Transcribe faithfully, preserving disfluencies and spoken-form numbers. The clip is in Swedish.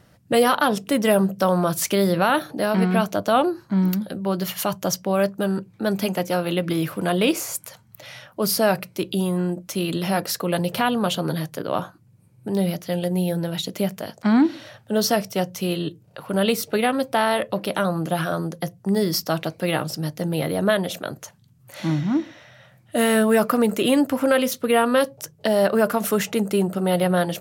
Men jag har alltid drömt om att skriva. Det har mm. vi pratat om. Mm. Både författarspåret men, men tänkte att jag ville bli journalist. Och sökte in till högskolan i Kalmar som den hette då. Nu heter den Linnéuniversitetet. Mm. Men då sökte jag till journalistprogrammet där. Och i andra hand ett nystartat program som heter Media Management. Mm. Uh, och jag kom inte in på journalistprogrammet. Uh, och jag kom först inte in på Media Management.